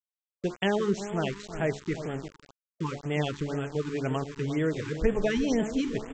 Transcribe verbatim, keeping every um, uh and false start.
But Allen snakes taste different like now to when it would have been a month, a year ago. People go, yeah, it's different.